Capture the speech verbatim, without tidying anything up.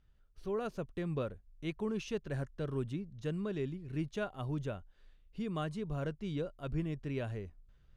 सोळा सप्टेंबर एकोणीसशे त्र्याहत्तर रोजी जन्मलेली रिचा आहुजा ही माजी भारतीय अभिनेत्री आहे.